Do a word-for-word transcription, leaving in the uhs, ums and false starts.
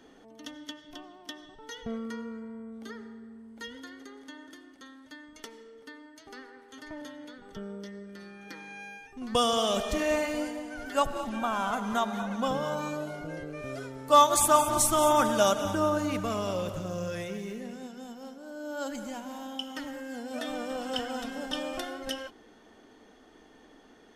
Bờ tre góc mà nằm mơ, con sông xô lệch đôi bờ thời gian.